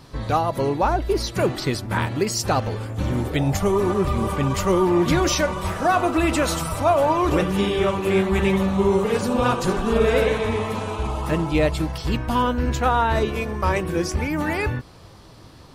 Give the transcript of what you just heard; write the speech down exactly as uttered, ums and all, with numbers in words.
Double while he strokes his manly stubble. You've been trolled, you've been trolled. You should probably just fold when the only winning move is not to play. And yet you keep on trying, mindlessly rip.